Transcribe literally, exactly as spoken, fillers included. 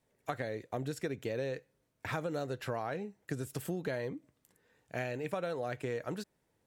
okay, I'm just going to get it, have another try, because it's the full game. And if I don't like it, I'm just